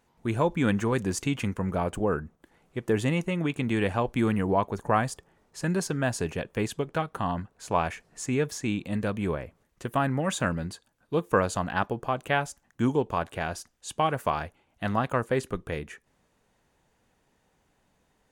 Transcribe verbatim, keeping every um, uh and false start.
We hope you enjoyed this teaching from God's Word. If there's anything we can do to help you in your walk with Christ, send us a message at facebook.com slash CFCNWA. To find more sermons, look for us on Apple Podcasts, Google Podcasts, Spotify, and like our Facebook page.